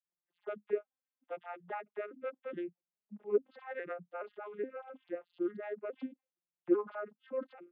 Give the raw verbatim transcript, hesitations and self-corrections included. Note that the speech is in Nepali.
सत्य तथा डाक्टर दत्तले भूत छाडेर तर्साउने रहस्य सुल्झाएपछि त्यो घर छोड्छन्।